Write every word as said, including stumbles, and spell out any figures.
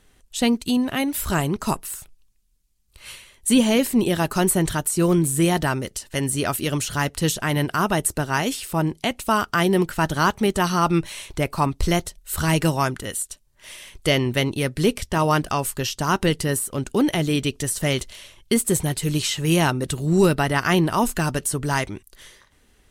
schenkt ihnen einen freien Kopf. Sie helfen ihrer Konzentration sehr damit, wenn Sie auf Ihrem Schreibtisch einen Arbeitsbereich von etwa einem Quadratmeter haben, der komplett freigeräumt ist. Denn wenn Ihr Blick dauernd auf Gestapeltes und Unerledigtes fällt, ist es natürlich schwer, mit Ruhe bei der einen Aufgabe zu bleiben.